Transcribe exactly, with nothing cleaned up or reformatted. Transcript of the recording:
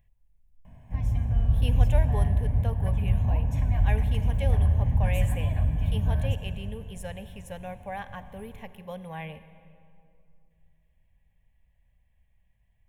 সিহঁতৰ বন্ধুত্ব গভীৰ হয় আৰু সিহঁতে অনুভৱ কৰে যে সিহঁতে এদিনো ইজনে সিজনৰ পৰা আঁতৰি থাকিব নোৱাৰে।